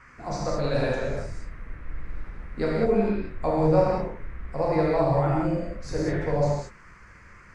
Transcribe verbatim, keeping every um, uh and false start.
أصدق اللهجات. يقول أبو ذر رضي الله عنه: سمعت رسول